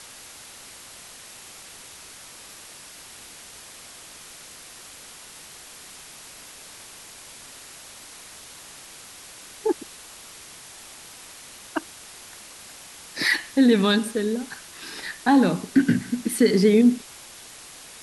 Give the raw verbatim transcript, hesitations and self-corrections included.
Elle est bonne celle-là. Alors, c'est- j'ai une